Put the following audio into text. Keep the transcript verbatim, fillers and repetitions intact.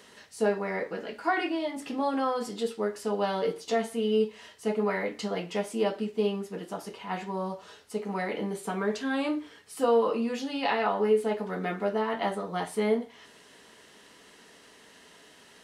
So I wear it with like cardigans, kimonos. It just works so well. It's dressy, so I can wear it to like dressy uppy things, but it's also casual, so I can wear it in the summertime. So usually I always like remember that as a lesson.